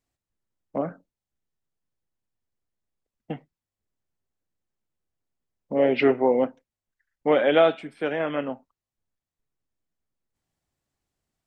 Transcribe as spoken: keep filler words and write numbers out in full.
Ouais, ouais, je vois, ouais. Ouais, et là, tu fais rien maintenant.